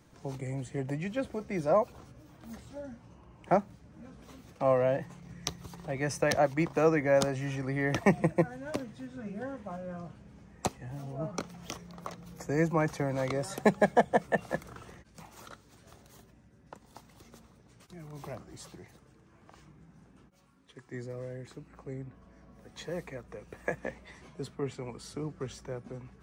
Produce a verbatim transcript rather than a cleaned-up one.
Full games here. Did you just put these out? Yes, sir. Huh? Yep. All right. I guess I, I beat the other guy that's usually here. I know, it's usually here by uh yeah, well, today's my turn, I guess. Yeah, we'll grab these three. Check these out right here, super clean. But check out that bag. This person was super stepping.